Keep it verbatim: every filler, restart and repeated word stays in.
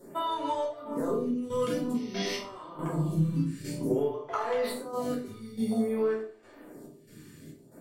让我有我的地方，我爱上了因为